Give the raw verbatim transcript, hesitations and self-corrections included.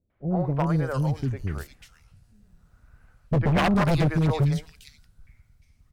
all vying in their own victory. Did God not give Israel a king?